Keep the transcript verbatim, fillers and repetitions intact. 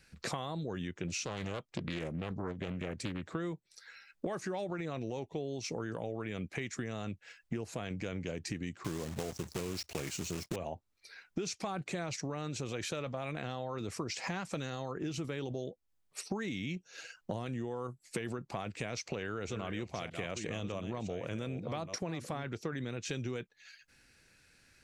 com, where you can sign up to be a member of Gun Guy T V Crew. Or if you're already on Locals or you're already on Patreon, you'll find Gun Guy T V Crew on both of those places as well. This podcast runs, as I said, about an hour. The first half an hour is available free on your favorite podcast player as an audio podcast and on Rumble. And then about twenty-five to thirty minutes into it,